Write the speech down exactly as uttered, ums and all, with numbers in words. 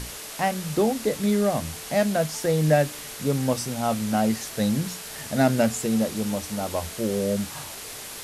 And don't get me wrong, I'm not saying that you mustn't have nice things, and I'm not saying that you mustn't have a home